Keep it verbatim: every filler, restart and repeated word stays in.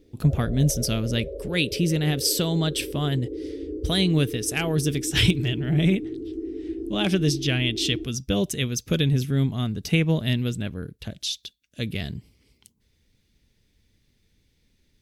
compartments. And so I was like, great, he's going to have so much fun playing with this, hours of excitement, right? Well, after this giant ship was built, it was put in his room on the table and was never touched again.